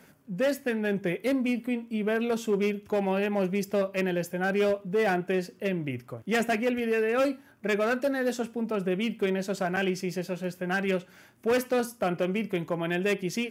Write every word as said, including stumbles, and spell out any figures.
descendente en Bitcoin y verlo subir como hemos visto en el escenario de antes en Bitcoin. Y hasta aquí el vídeo de hoy. Recordad tener esos puntos de Bitcoin, esos análisis, esos escenarios puestos tanto en Bitcoin como en el D X Y